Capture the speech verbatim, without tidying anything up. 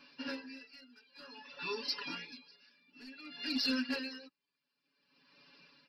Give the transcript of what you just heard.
in the Gold Coast Queens, little piece of hell.